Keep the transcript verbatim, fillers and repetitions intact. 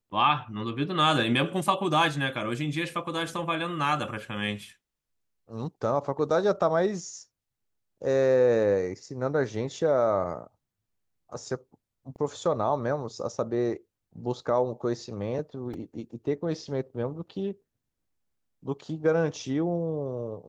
Ah, não duvido nada. E mesmo com faculdade, né, cara? Hoje em dia as faculdades estão valendo nada praticamente. Então, a faculdade já tá mais é, ensinando a gente a, a ser um profissional mesmo, a saber buscar um conhecimento e, e- e ter conhecimento mesmo do que, do que garantir um,